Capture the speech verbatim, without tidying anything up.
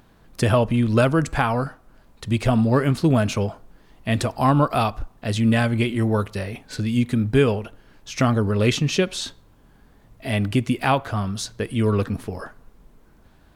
to help you leverage power, to become more influential, and to armor up as you navigate your workday so that you can build stronger relationships and get the outcomes that you are looking for.